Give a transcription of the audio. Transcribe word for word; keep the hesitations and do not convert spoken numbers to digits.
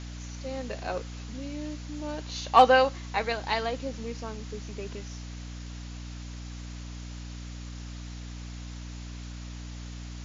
stand out to me as much. Although I really I like his new song Fleecy Pages.